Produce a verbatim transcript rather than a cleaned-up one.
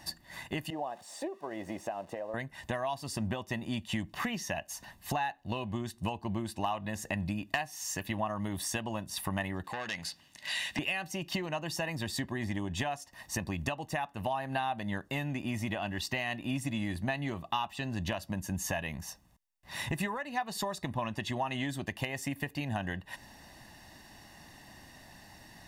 If you want super easy sound tailoring, there are also some built-in E Q presets: flat, low boost, vocal boost, loudness, and D S if you want to remove sibilance from any recordings. The amps, E Q, and other settings are super easy to adjust. Simply double tap the volume knob and you're in the easy to understand, easy to use menu of options, adjustments, and settings. If you already have a source component that you want to use with the K S E fifteen hundred,